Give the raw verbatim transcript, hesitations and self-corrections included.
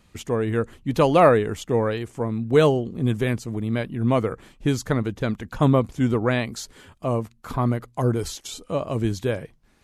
story here. You tell Larry your story from well in advance of when he met your mother, his kind of attempt to come up through the ranks of comic artists uh, of his day.